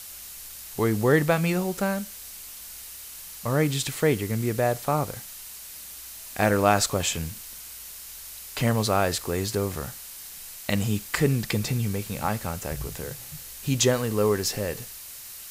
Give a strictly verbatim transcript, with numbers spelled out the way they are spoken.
Were you worried about me the whole time? Or are you just afraid you're going to be a bad father? At her last question, Caramel's eyes glazed over, and he couldn't continue making eye contact with her. He gently lowered his head